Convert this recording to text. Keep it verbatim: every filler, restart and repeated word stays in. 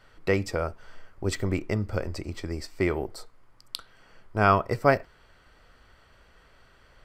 data which can be input into each of these fields. Now, if I